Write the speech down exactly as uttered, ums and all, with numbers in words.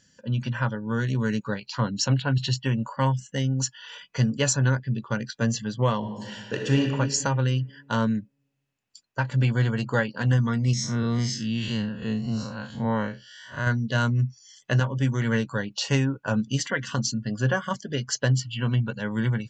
and you can have a really, really great time. Sometimes just doing craft things can, yes, I know that can be quite expensive as well, but doing it quite savvily, um, that can be really, really great. I know my niece, and um, and that would be really, really great too. Um, Easter egg hunts and things, they don't have to be expensive, do you know what I mean? But they're really, really